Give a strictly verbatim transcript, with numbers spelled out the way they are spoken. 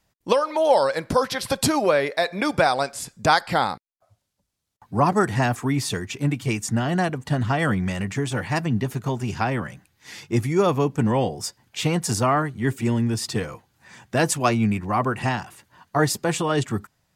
Learn more and purchase the two-way at new balance dot com. Robert Half research indicates nine out of ten hiring managers are having difficulty hiring. If you have open roles, chances are you're feeling this too. That's why you need Robert Half. Our specialized recruiters